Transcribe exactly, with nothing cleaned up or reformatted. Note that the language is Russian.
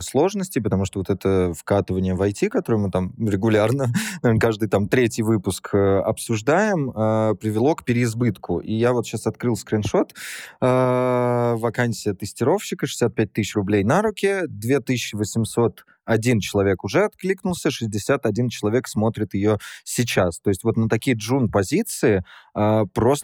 сложностей, потому что вот это вкатывание в ай ти, которое мы там регулярно, наверное, каждый там третий выпуск обсуждаем, привело к переизбытку. И я вот сейчас открыл скриншот. Вакансия тестировщика, шестьдесят пять тысяч рублей на руки, две тысячи восемьсот один человек уже откликнулся, шестьдесят один человек смотрит ее сейчас. То есть вот на такие джун-позиции э, просто